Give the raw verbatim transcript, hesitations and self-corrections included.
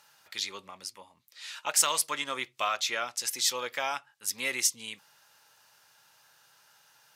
aký život máme s Bohom. Ak sa Hospodinovi páčia cesty človeka, zmieri s ním.